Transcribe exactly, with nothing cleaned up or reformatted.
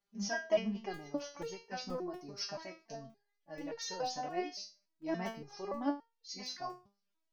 Fixa tècnicament els projectes normatius que afecten la Direcció de Serveis i emet informe si escau.